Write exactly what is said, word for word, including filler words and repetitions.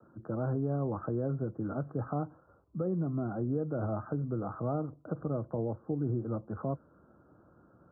الكراهية وحيازة الأسلحة، بينما أيدها حزب الأحرار إثر توصله إلى اتفاق